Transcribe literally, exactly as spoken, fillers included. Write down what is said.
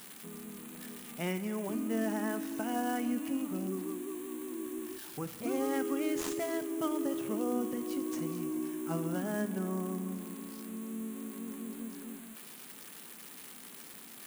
And you wonder how far you can go with every step on that road that you take. Allah knows.